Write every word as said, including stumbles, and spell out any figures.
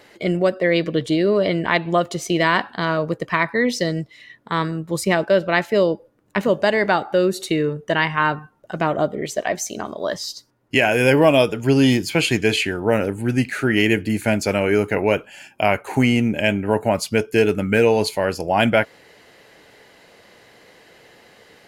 and what they're able to do. And I'd love to see that uh, with the Packers, and um, we'll see how it goes. But I feel I feel better about those two than I have about others that I've seen on the list. Yeah, they run a really, especially this year, run a really creative defense. I know you look at what uh, Queen and Roquan Smith did in the middle as far as the linebacker.